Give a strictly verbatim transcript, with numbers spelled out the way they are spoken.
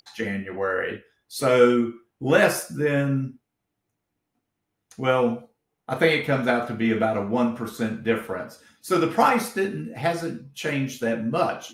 January. So less than, well, I think it comes out to be about a one percent difference. So the price didn't hasn't changed that much.